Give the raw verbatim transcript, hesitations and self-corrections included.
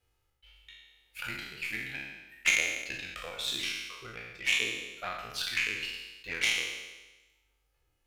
Friedrich Wilhelm stammte dem preußisch-kurländischen Adelsgeschlecht der Stamm.